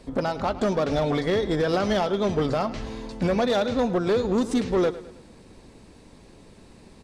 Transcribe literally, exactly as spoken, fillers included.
இப்போ நான் காட்டுறேன் பாருங்கள் உங்களுக்கு. இது எல்லாமே அருகம்புல் தான். இந்த மாதிரி அருகம்புல் ஊசி புல்